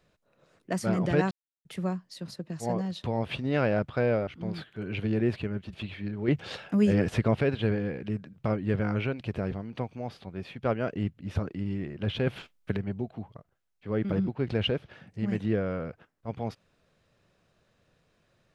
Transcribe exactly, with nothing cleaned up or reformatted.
la sonnette bah, en d'alarme, fait, tu vois, sur ce pour, en personnage. pour en finir, et après, euh, je pense Mm. que je vais y aller parce qu'il y a ma petite fille qui fait du bruit. Oui, Et c'est qu'en fait, j'avais les- par- il y avait un jeune qui était arrivé en même temps que moi, on s'entendait super bien, et, il s'en- et la chef, elle aimait beaucoup, quoi. Tu vois, il parlait Mm, beaucoup avec la chef, et il m'a oui. dit, euh, t'en penses